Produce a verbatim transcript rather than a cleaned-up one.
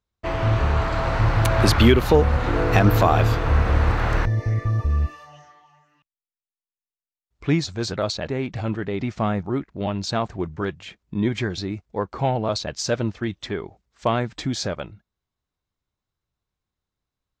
This beautiful M five. Please visit us at eight eighty-five Route one South Woodbridge, New Jersey, or call us at seven three two, five two seven,